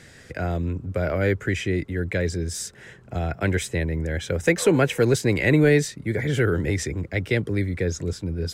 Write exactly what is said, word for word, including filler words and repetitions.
Um, but I appreciate your guys' uh, understanding there. So thanks so much for listening anyways. You guys are amazing. I can't believe you guys listen to this.